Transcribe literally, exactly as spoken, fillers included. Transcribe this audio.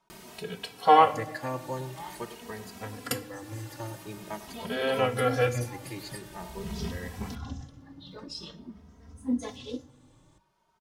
get it to pop. The carbon footprint and environmental impact of then I'll go ahead and are both very high.